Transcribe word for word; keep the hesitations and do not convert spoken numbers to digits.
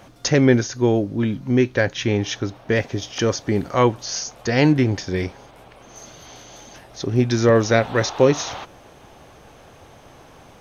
ten minutes ago. We'll make that change because Beck has just been outstanding today. So he deserves that respite.